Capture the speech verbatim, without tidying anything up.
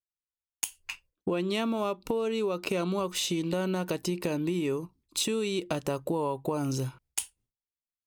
Wanyama wa pori wakiamua kushindana katika mbio, chui atakuwa wa kwanza.